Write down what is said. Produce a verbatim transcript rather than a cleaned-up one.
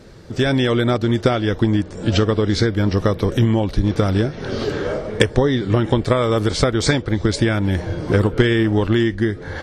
Tanti anni ho allenato in Italia, quindi i giocatori serbi hanno giocato in molti in Italia e poi l'ho incontrato ad avversario sempre in questi anni, europei, World League.